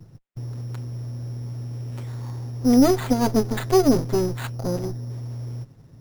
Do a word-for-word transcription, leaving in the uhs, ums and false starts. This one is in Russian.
Меня сегодня поставили день в школе.